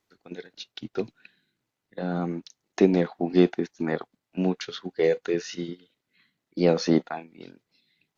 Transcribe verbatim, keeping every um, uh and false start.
cuando era chiquito era mm, tener juguetes, tener muchos juguetes y, y así también.